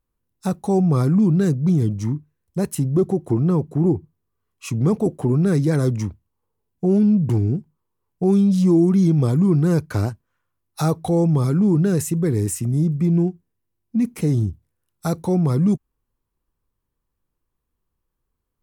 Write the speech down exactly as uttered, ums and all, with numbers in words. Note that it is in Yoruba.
Akọ màlúù náà gbìyànjú láti gbé kòkòrò náà kúrò, ṣùgbọ́n kòkòrò náà yára jù. Ó ń dùn ún, ó ń yí orí màlúù náà ká. Akọ màlúù náà sì bẹ̀rẹ̀ sí ní bínú. Níkẹyìn, akọ màlúù